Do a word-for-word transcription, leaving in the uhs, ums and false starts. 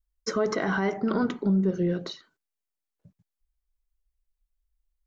heute erhalten und unberührt.